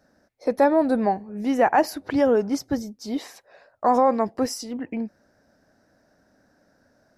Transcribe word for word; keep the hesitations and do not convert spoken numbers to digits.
Cet amendement vise à assouplir le dispositif en rendant possible une